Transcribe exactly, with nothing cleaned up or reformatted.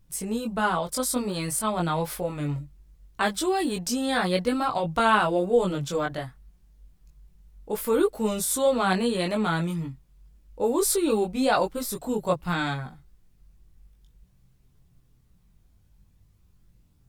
Tini ba otoso miensa wana wofo memu. Ajoa yedin a yedema oba a wowo no joada. Ofori kunsuo ma ne ye ne maame hu. Owusu ye obi a opesuku kopa.